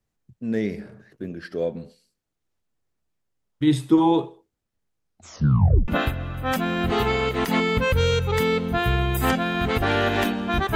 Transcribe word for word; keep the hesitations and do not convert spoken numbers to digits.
Nee, ich bin gestorben. Bist du,